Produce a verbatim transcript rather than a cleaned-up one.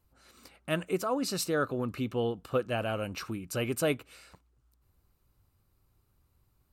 And it's always hysterical when people put that out on tweets. Like, it's like,